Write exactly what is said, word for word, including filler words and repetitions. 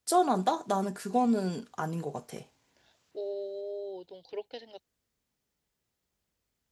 발전한다? 나는 그거는 아닌 것 같아. 오, 넌 그렇게 생각,